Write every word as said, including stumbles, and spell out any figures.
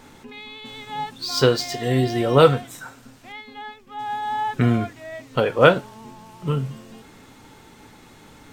Says today is the eleventh. Hmm. Wait, what? Hmm.